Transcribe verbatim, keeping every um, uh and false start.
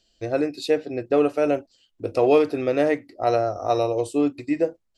هل انت شايف ان الدولة فعلا طورت المناهج على على العصور الجديدة؟